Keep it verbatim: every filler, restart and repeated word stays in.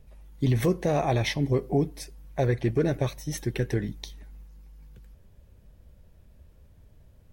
Il vota à la Chambre haute avec les bonapartistes catholiques.